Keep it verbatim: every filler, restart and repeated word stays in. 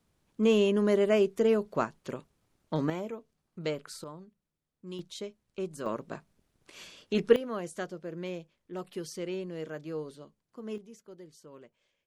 Ne enumererei tre o quattro: Omero, Bergson, Nietzsche e Zorba. Il primo è stato per me l'occhio sereno e radioso, come il disco del sole,